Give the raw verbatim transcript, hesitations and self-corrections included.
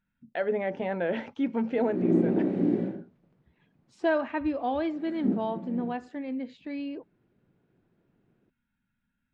everything I can to keep them feeling decent. So have you always been involved in the Western industry?